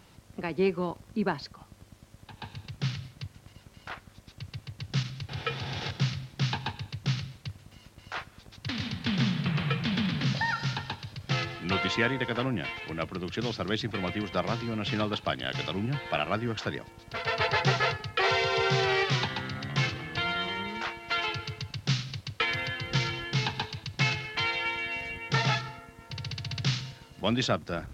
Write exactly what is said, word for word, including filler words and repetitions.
gallego y vasco. Noticiari de Catalunya, una producció dels serveis informatius de Ràdio Nacional d'Espanya a Catalunya per a Ràdio Exterior. Bon dissabte.